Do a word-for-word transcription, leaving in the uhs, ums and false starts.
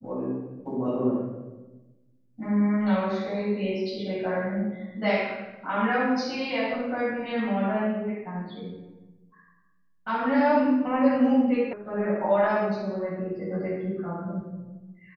বলে খুব ভালো হয়। উম অবশ্যই পেয়েছিস ওই কারণে। দেখ, আমরা হচ্ছি এখনকার দিনের মডার্ন যুগের তান্ত্রিক। আমরা উম আমাদের মুখ দেখে তোদের অরা বুঝে বলে দিয়েছে তোদের কি প্রবলেম।